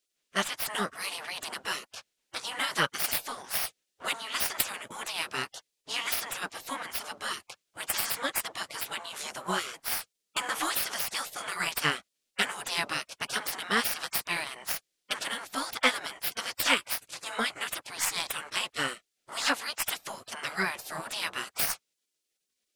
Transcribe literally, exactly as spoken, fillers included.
that it's not really reading a book, and you know that this is false. When you listen to an audiobook, you listen to a performance of a book, which is as much the book as when you view the words. In the voice of a skillful narrator, an audiobook becomes an immersive experience and can unfold elements of a text that you might not appreciate on paper. We have reached a fork in the road for audiobooks.